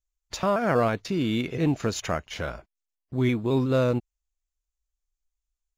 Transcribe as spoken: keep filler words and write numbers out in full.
Tire I T infrastructure. We will learn